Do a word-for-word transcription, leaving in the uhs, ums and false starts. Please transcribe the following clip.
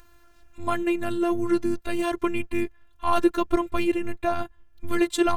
மண்ணை நல்லா உழுது தயார் பண்ணிட்டு அதுக்கப்புறம் பயிர் நட்டா விளைச்சல்